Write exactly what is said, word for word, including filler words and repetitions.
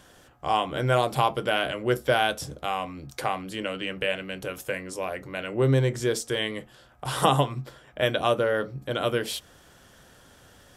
Um, and then on top of that, and with that um, comes, you know, the abandonment of things like men and women existing um, and other and other. Sh-